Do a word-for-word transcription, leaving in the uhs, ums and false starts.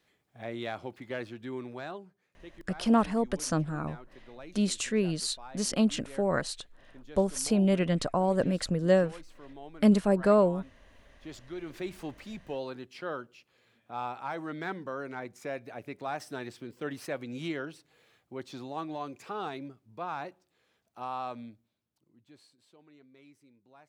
I uh, hope you guys are doing well. I cannot help it somehow. These trees, this ancient forest, both seem knitted into all that makes me live. And if I go... Just good and faithful people in a church. Uh, I remember, and I'd said, I think last night, it's been thirty-seven years, which is a long, long time, but um, just so many amazing blessings.